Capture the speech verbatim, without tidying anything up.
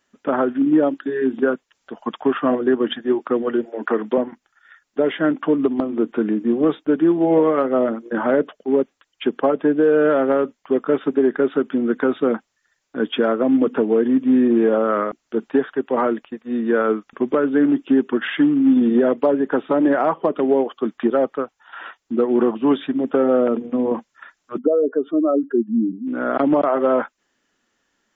تهاجمي عملې زیات خودکش عملې به چې دی وکولې موټر بم دا شان ټول د منځ ته لیدي. اوس د دې و هغه نهایت قوت چې پاتې ده هغه دوه کسه درې کسه پنځه کسه چې هغه متواري دي د تېښتې په حال کې دي یا په بعض ځایونو کې پټ شوي یا بعضې کسان یې اخواته واوښتل پیراته د اورغزو سیمو ته نو دا کسان هلته دي. اما هغه